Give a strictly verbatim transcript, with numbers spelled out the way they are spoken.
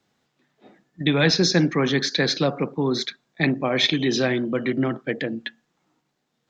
Devices and projects Tesla proposed and partially designed but did not patent.